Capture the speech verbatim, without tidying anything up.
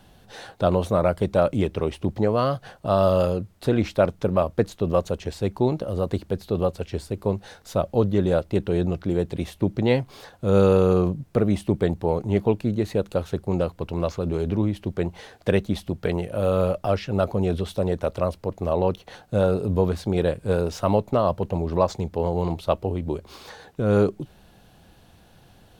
Tá nosná raketa je trojstupňová a celý štart trvá päťstodvadsaťšesť sekúnd a za tých päťstodvadsaťšesť sekúnd sa oddelia tieto jednotlivé tri stupne. Prvý stupeň po niekoľkých desiatkách sekundách, potom nasleduje druhý stupeň, tretí stupeň, až nakoniec zostane tá transportná loď vo vesmíre samotná a potom už vlastným pohľadom sa pohybuje.